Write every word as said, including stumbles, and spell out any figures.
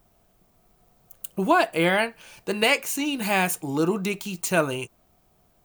What, Aaron? The next scene has Little Dicky telling